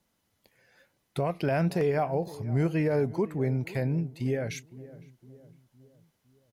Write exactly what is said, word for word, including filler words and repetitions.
Dort lernte er auch Muriel Goodwin kennen, die er sp